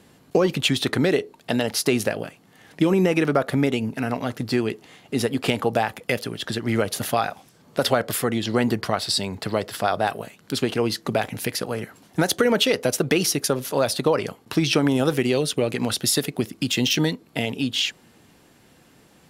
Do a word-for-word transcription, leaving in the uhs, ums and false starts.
Or you could choose to commit it, and then it stays that way. The only negative about committing, and I don't like to do it, is that you can't go back afterwards because it rewrites the file. That's why I prefer to use rendered processing to write the file that way. This way you can always go back and fix it later. And that's pretty much it. That's the basics of Elastic Audio. Please join me in the other videos where I'll get more specific with each instrument and each